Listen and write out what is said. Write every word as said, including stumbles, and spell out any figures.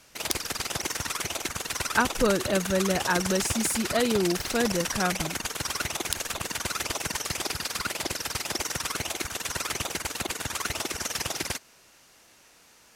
Apel eve le agbe sisi eye wòfe ɖeka me.